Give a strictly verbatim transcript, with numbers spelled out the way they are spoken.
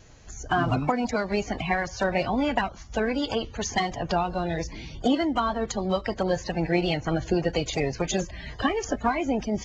Um, mm-hmm. According to a recent Harris survey, only about thirty-eight percent of dog owners even bother to look at the list of ingredients on the food that they choose, which is kind of surprising considering